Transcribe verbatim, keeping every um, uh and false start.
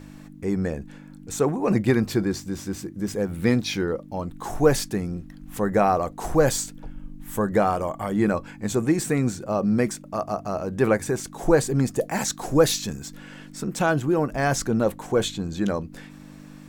Amen. So we want to get into this this this this adventure on questing for God, or quest for God, or, or you know. And so these things uh, makes a, a, a difference. Like I said, quest. It means to ask questions. Sometimes we don't ask enough questions. You know,